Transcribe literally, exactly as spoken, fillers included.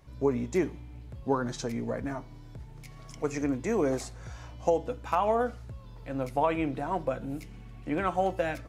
What do you do? We're going to show you right now. What you're going to do is hold the power and the volume down button. You're going to hold that